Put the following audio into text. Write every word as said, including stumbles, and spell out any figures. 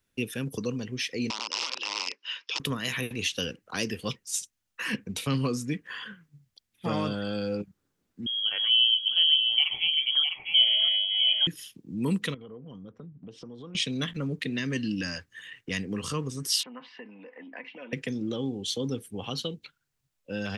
فاهم، خضار ملهوش اي نوع من أنواع العلاجية. تحطه مع اي حاجه يشتغل عادي خالص. انت فاهم قصدي؟ ف اه. ممكن اجربه عامه، بس ما اظنش ان احنا ممكن نعمل آه، يعني ملوخيه وبطاطس في نفس ال- الاكله، لكن لو صادف وحصل آه،